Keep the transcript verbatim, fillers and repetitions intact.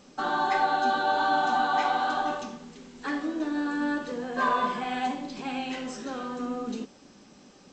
Another head hangs slowly.